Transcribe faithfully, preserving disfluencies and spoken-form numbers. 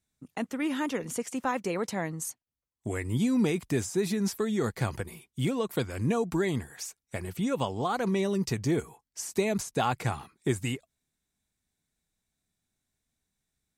and three sixty-five day returns. When you make decisions for your company, you look for the no-brainers. And if you have a lot of mailing to do, Stamps dot com is the